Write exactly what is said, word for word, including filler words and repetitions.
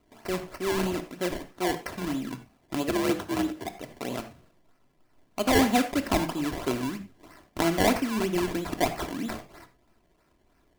So three verse fourteen, and we're going to read from Luke chapter four. Although I hope to come to you soon, I invite you to read these sections.